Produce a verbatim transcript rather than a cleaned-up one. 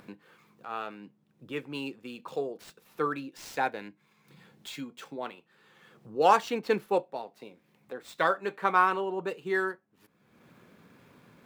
Um, give me the Colts thirty-seven to twenty. Washington football team. They're starting to come on a little bit here.